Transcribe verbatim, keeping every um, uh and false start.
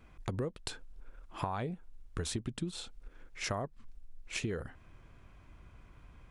abrupt, high, precipitous, sharp, sheer.